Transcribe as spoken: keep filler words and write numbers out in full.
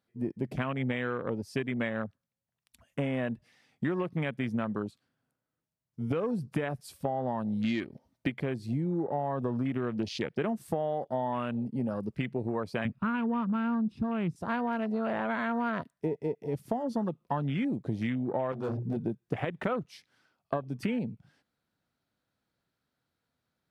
the, the county mayor or the city mayor, and you're looking at these numbers, those deaths fall on you because you are the leader of the ship. They don't fall on, you know, the people who are saying, I want my own choice. I want to do whatever I want. It, it, it falls on the on you because you are the, the, the head coach of the team.